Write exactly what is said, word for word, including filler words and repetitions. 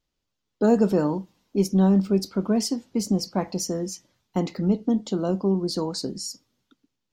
Burgerville is known for its progressive business practices and commitment to local resources.